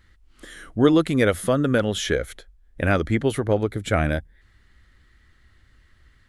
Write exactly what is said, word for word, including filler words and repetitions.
We're looking at a fundamental shift in how the People's Republic of China